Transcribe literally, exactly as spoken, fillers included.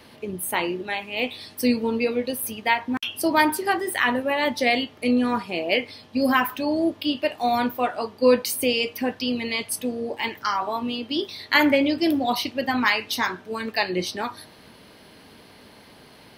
inside my hair, so you won't be able to see that much. So once you have this aloe vera gel in your hair, you have to keep it on for a good, say, thirty minutes to an hour maybe, and then you can wash it with a mild shampoo and conditioner.